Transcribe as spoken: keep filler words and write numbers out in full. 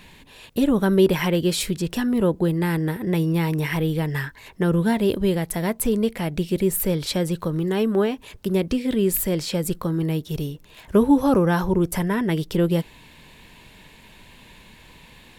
ĩrũgamĩire harĩ gĩcunjĩ kĩa mĩrongo ĩnana na inyanya harĩ igana na ũrugarĩ wĩ gatagatĩ-inĩ ka digrii Celsius ikũmi na ĩmwe nginya digrii Celsius ikũmi na igĩrĩ. Rũhuho rũrahurutana na gĩkĩro gĩa